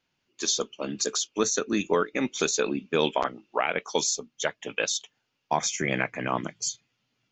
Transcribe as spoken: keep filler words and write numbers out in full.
disciplines explicitly or implicitly build on radical subjectivist Austrian economics.